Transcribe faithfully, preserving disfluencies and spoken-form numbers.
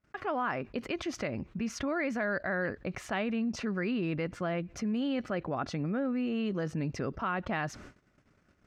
Not gonna lie, it's interesting. These stories are, are exciting to read. It's like, to me, it's like watching a movie, listening to a podcast.